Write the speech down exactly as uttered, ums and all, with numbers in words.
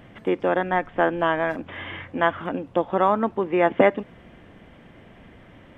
τώρα να, να, να, το χρόνο που διαθέτουν